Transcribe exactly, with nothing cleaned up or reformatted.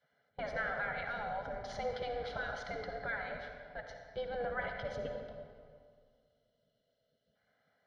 He is now very old and sinking fast into the grave, but even the wreck is evil.